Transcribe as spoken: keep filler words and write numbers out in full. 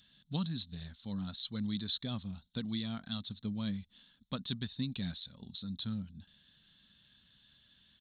What is there for us when we discover that we are out of the way, but to bethink ourselves and turn?